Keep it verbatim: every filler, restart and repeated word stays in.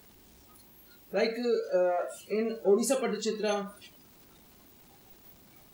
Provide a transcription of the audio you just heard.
Like uh, in Odisha Patachitra,